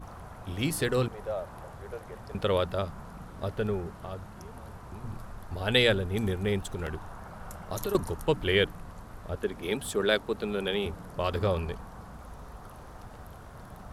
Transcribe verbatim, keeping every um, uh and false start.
లీ Sedol మీద computer గెలిచిన తర్వాత అతను ఆ మానేయాలని నిర్ణయించుకున్నాడు. అతను గొప్ప ప్లేయర్. అతని గేమ్స్ చూడలేకపోతుందనని బాధగా ఉంది.